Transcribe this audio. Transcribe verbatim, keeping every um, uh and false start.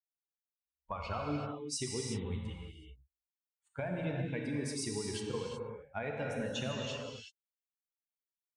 Пожалуй, сегодня мой день. В камере находилось всего лишь трое, а это означало, что